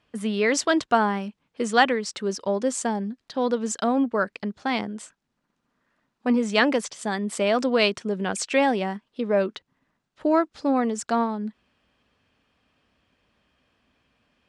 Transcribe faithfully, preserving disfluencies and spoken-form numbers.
As the years went by, his letters to his oldest son told of his own work and plans. When his youngest son sailed away to live in Australia, he wrote, "Poor Plorn is gone.